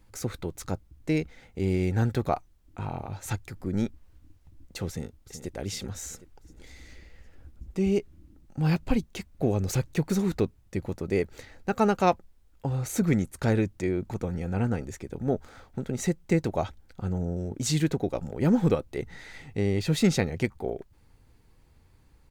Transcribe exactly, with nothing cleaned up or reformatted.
ソフトを使って、えー、なんとかあ作曲に挑戦してたりします。で、まあ、やっぱり結構あの作曲ソフトっていうことでなかなかすぐに使えるっていうことにはならないんですけども、本当に設定とか、あのー、いじるとこがもう山ほどあって、えー、初心者には結構